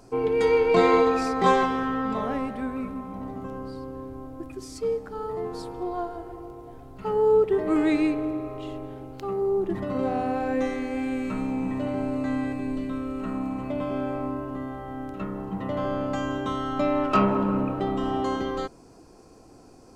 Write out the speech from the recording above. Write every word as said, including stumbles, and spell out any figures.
My dreams with the seagulls fly out of reach, out of cry.